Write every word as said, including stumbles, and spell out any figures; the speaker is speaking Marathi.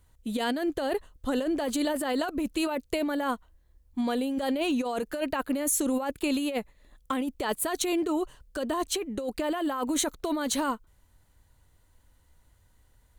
यानंतर फलंदाजीला जायला भीती वाटतेय मला. मलिंगाने यॉर्कर टाकण्यास सुरुवात केलीये आणि त्याचा चेंडू कदाचित डोक्याला लागू शकतो माझ्या.